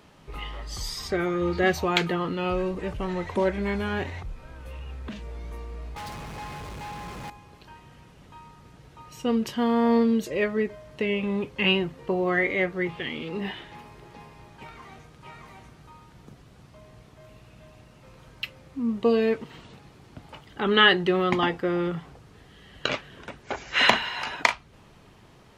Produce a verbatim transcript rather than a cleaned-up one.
So that's why I don't know if I'm recording or not. Sometimes everything ain't for everything. But I'm not doing like a